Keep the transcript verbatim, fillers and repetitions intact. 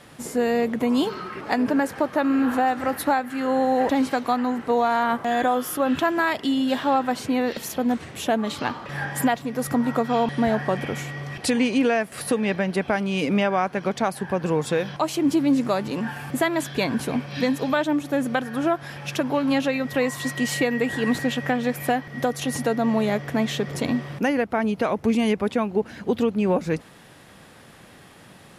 z Gdyni. Natomiast potem we Wrocławiu część wagonów była rozłączona i jechała właśnie w stronę Przemyśla. Znacznie to skomplikowało moją podróż. Czyli ile w sumie będzie Pani miała tego czasu podróży? osiem dziewięć godzin, zamiast pięciu. Więc uważam, że to jest bardzo dużo, szczególnie, że jutro jest Wszystkich Świętych i myślę, że każdy chce dotrzeć do domu jak najszybciej. Na ile Pani to opóźnienie pociągu utrudniło życie?